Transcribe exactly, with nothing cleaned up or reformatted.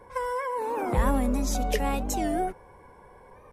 Now and then she tried to